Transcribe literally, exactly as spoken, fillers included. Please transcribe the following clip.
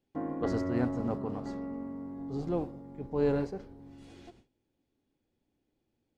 los estudiantes no conocen. Pues es lo que pudiera hacer.